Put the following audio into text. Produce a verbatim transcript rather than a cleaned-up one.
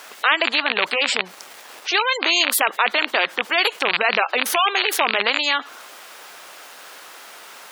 and a given location. Human beings have attempted to predict the weather informally for millennia.